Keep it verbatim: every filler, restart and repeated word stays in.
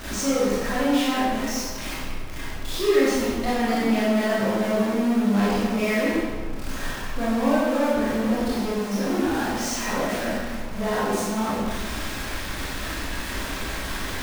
So the cutting sharpness. Curious and evidently unbearable woman like Mary. When Lord Warburton looked into his own eyes, however, that was not